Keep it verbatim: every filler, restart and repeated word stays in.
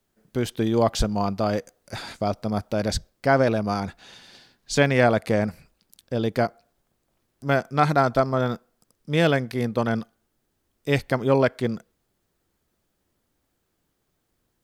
pysty juoksemaan tai välttämättä edes kävelemään sen jälkeen. Eli me nähdään tämmöinen mielenkiintoinen, ehkä jollekin